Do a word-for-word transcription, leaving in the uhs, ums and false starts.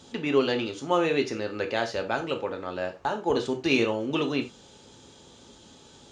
பீரோல நீங்க சும்மாவே வச்சுன்னு இருந்த கேஷை பேங்க்ல போட்டனால பேங்கோட சொத்து ஏறும், உங்களுக்கும்